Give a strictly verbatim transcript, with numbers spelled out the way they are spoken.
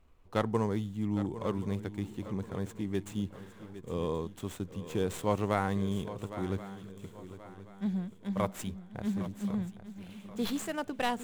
karbonových dílů a různých takových těch mechanických věcí, co se týče svařování a takových těch prací. Těší se na tu práci?